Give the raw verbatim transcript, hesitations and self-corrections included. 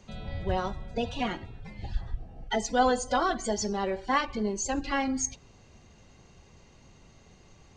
Well, they can. As well as dogs, as a matter of fact, and then sometimes